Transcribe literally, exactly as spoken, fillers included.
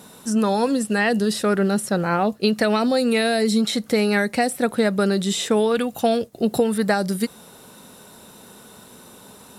Os nomes, né, do Choro Nacional. Então, amanhã a gente tem a Orquestra Cuiabana de Choro com o convidado